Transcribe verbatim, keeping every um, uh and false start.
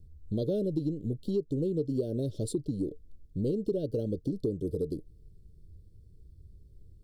மகாநதியின் முக்கிய துணை நதியான ஹசுதியோ மேந்திரா கிராமத்தில் தோன்றுகிறது.